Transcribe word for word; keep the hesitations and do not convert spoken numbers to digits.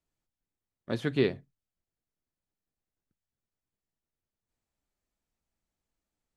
Mas por quê?